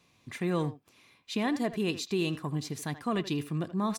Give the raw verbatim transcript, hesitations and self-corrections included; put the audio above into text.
Montreal. She earned her PhD in cognitive psychology from McMaster